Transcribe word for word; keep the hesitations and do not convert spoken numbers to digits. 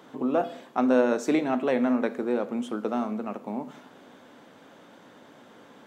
உள்ள அந்த சிலி நாட்டில் என்ன நடக்குது அப்படின்னு சொல்லிட்டு தான் வந்து நடக்கும்.